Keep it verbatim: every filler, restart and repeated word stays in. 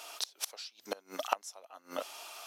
verschiedenen Anzahl an